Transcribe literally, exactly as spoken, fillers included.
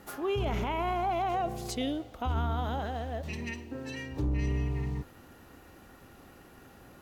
we have to part.